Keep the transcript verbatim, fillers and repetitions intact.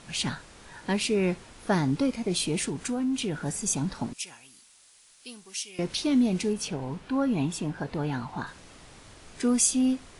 不上，而是反对他的学术专制和思想统治而已，并不是片面追求多元性和多样化。朱熹